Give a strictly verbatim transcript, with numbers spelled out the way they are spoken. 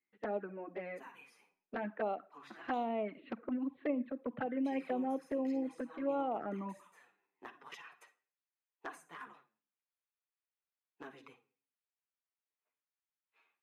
してあるので、なんか、はい、食物繊維ちょっと足りないかなって思うときは、あの、